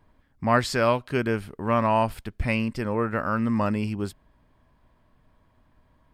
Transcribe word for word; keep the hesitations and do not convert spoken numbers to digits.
Marcel could have run off to paint in order to earn the money he was